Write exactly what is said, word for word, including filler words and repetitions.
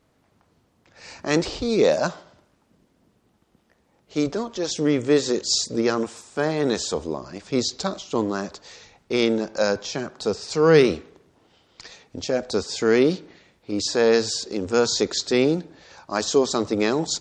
And here, he not just revisits the unfairness of life, he's touched on that in uh, chapter three. In chapter three, he says in verse sixteen, I saw something else.